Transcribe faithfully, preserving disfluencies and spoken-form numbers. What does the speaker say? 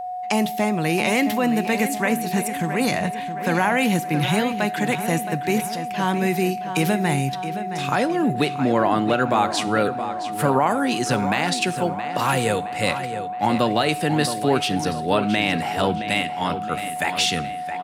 And family, and, and win the biggest race of his career, Ferrari has been hailed by critics as the best car movie ever made. Tyler Whitmore on Letterboxd wrote, Ferrari is a masterful biopic on the life and misfortunes of one man hell-bent on perfection.